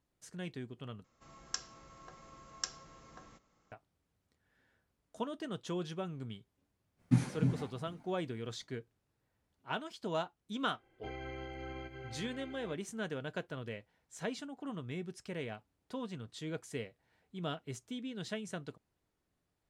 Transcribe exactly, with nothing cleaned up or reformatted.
少ないということなの。この手の長寿番組、それこそどさんこワイドよろしく。あの人は今を。じゅうねんまえはリスナーではなかったので、最初の頃の名物キャラや当時の中学生、今 エスティービー の社員さんとか